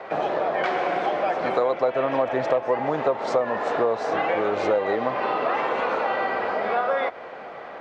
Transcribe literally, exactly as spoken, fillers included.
Então o atleta Nuno Martins está a pôr muita pressão no pescoço de José Lima.